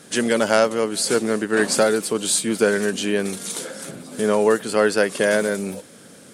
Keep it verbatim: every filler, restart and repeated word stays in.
Gym gonna have, obviously I'm gonna be very excited, so I'll just use that energy and, you know, work as hard as I can and